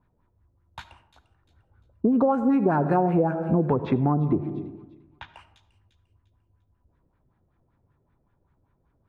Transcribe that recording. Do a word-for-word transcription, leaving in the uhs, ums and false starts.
Ngozi ga-aga ahịa n'ụbọchị Mọnde.